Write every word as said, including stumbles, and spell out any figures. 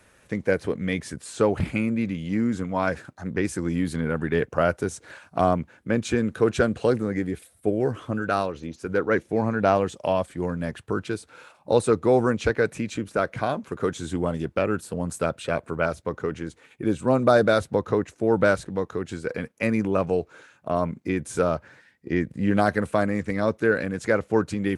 I think that's what makes it so handy to use and why I'm basically using it every day at practice. Um, mention Coach Unplugged and they'll give you four hundred dollars. You said that right, four hundred dollars off your next purchase. Also, go over and check out teach hoops dot com for coaches who want to get better. It's the one-stop shop for basketball coaches. It is run by a basketball coach for basketball coaches at any level. Um, it's uh, it, you're not going to find anything out there, and it's got a fourteen day